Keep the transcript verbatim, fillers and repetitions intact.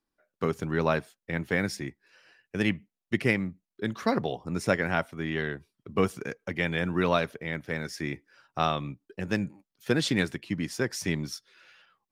both in real life and fantasy. And then he became incredible in the second half of the year, both again in real life and fantasy. Um, and then finishing as the Q B six seems